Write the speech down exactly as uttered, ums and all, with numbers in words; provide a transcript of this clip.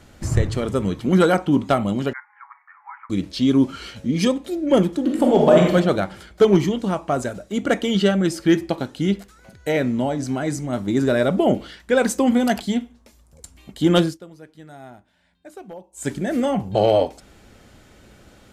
sete horas da noite. Vamos jogar tudo, tá, mano? Vamos jogar jogo de tiro, jogo, tudo, mano, tudo que for mobile a gente vai jogar. Tamo junto, rapaziada. E pra quem já é meu inscrito, toca aqui. É nóis mais uma vez, galera. Bom, galera, vocês estão vendo aqui que nós estamos aqui na... Essa box. Isso aqui não é não, box.